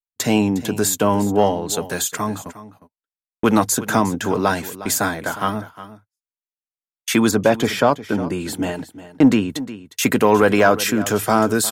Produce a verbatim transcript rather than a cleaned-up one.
tamed to the stone walls of their stronghold, would not succumb to a life beside a hearth. She was a better shot than these men. Indeed, she could already outshoot her father's